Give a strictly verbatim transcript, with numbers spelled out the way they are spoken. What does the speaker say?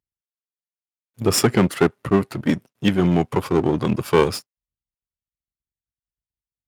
The second trip proved to be even more profitable than the first.